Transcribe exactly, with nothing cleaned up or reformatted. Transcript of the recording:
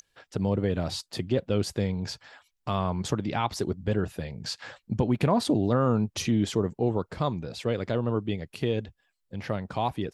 to motivate us to get those things. Um, sort of the opposite with bitter things. But we can also learn to sort of overcome this, right? Like I remember being a kid and trying coffee at